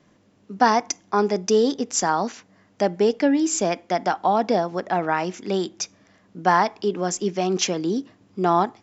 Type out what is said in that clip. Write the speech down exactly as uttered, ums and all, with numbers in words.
But on the day itself, the bakery said that the order would arrive late, but it was eventually not